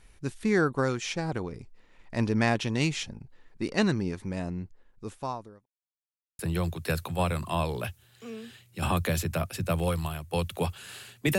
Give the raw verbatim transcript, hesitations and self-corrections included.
the fear grows shadowy, and imagination, the enemy of men, the father of... Sen jonkun, tiedätkö, varjon alle mm. ja hakee sitä, sitä voimaa ja potkua. Mitä